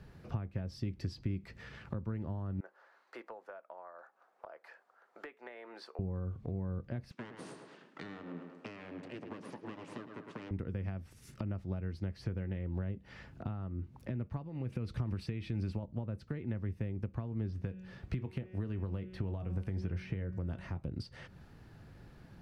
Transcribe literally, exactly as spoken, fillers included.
podcasts seek to speak or bring on people that are like big names or or experts, um, and either or they have enough letters next to their name, right? Um, and the problem with those conversations is, while, while that's great and everything, the problem is that people can't really relate to a lot of the things that are shared when that happens.